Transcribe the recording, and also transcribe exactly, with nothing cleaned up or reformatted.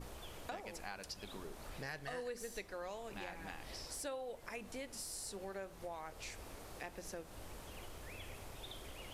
that oh. gets added to the group. Mad Max. Oh, is it the girl? Mad yeah. Max. So I did sort of watch episode